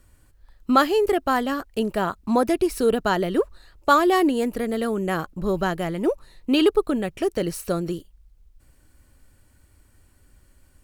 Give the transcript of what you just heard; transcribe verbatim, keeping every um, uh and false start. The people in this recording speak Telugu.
మహేంద్రపాల ఇంకా మొదటి శూరపాలలు పాలా నియంత్రణలో ఉన్న భూభాగాలను నిలుపుకున్నట్లు తెలుస్తోంది.